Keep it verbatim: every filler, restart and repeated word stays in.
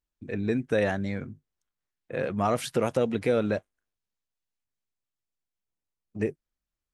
اللي انت يعني آه، ما اعرفش انت رحتها قبل كده ولا لا.